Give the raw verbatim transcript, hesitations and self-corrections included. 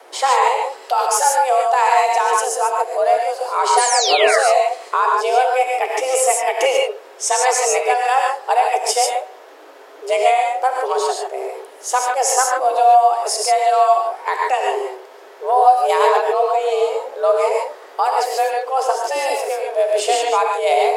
है तो अक्सर ये होता है, जहाँ से बात हो रहे हैं, आशा के भरोसे आप जीवन के कठिन से कठिन समय से निकलकर और एक अच्छे जगह पर पहुंच सकते हैं। सबके सब जो इसके जो एक्टर हैं वो यहाँ लखनऊ के ही लोग हैं और इस फिल्म को सबसे विशेष बात यह है